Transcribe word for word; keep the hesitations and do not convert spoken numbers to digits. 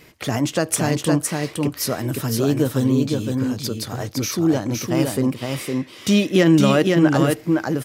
Kleinstadtzeitung, Kleinstadtzeitung gibt so eine Verlegerin, so eine Verlegerin, die gehört so zur alten Schule, eine Gräfin, Gräfin, die ihren die Leuten, ihren Leuten alle